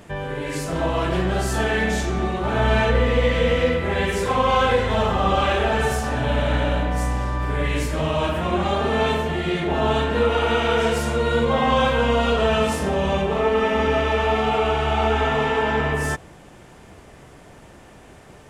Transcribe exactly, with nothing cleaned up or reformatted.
Praise God in the sanctuary, praise God in the highest heavens, praise God for earthly wonders, who marvelous works.